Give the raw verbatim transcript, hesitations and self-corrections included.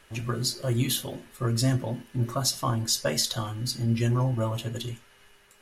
Algebras are useful, for example, in classifying spacetimes in general relativity.